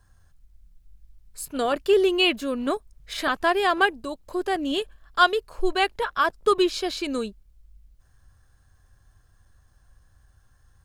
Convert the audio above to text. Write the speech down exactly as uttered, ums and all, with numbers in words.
স্নরকেলিংয়ের জন্য সাঁতারে আমার দক্ষতা নিয়ে আমি খুব একটা আত্মবিশ্বাসী নই।